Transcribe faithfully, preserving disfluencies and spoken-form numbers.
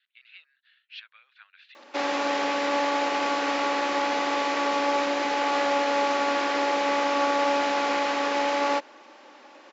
In him, Chabot found a